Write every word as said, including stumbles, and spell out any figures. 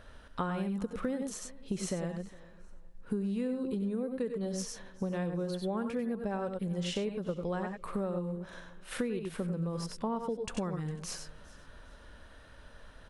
"I am the prince," he said, "who you, in your goodness, when I was wandering about in the shape of a black crow, freed from the most awful torments."